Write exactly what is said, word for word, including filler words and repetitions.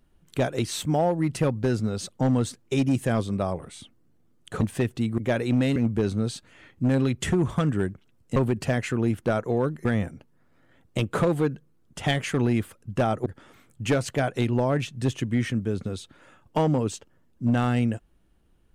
got a small retail business almost eighty thousand dollars. COVID fifty got a manufacturing business nearly two hundred in covid tax relief dot org grand. And covid tax relief dot org just got a large distribution business almost nine